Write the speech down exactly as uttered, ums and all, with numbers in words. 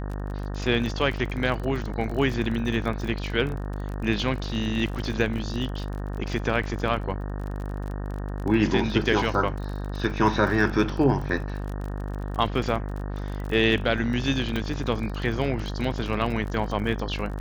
C'est une histoire avec les Khmers rouges, donc en gros ils éliminaient les intellectuels, les gens qui écoutaient de la musique, et cetera et cetera quoi. Oui, c'était bon, une dictature quoi. Ceux qui en savaient un peu trop en fait. Un peu ça. Et bah le musée du génocide c'est dans une prison où justement ces gens-là ont été enfermés et torturés.